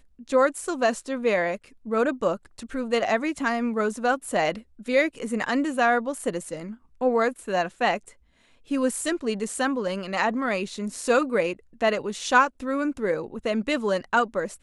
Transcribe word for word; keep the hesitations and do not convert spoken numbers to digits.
George Sylvester Viereck wrote a book to prove that every time Roosevelt said, "Viereck is an undesirable citizen," or words to that effect, he was simply dissembling an admiration so great that it was shot through and through with ambivalent outbursts